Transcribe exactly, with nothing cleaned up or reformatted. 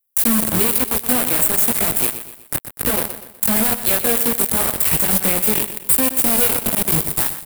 지금 웨이크부터 여섯 시까지, 또 저녁 여덟 시부터 다섯 시까지 수요일에 오픈됩니다.